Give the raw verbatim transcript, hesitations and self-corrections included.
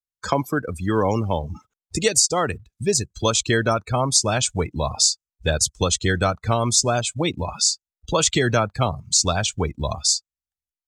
comfort of your own home. To get started, visit plushcare.com slash weight loss. That's plushcare.com slash weight loss. plushcare.com slash weight loss.